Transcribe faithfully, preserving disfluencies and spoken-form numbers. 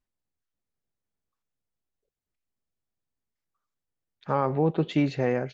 हाँ वो तो चीज है यार।